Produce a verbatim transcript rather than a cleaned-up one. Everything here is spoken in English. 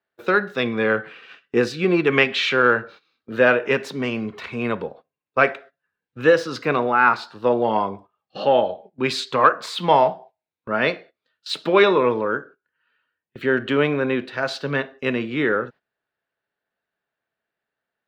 The third thing there is you need to make sure that it's maintainable. Like, this is going to last the long haul. We start small, right? Spoiler alert, if you're doing the New Testament in a year,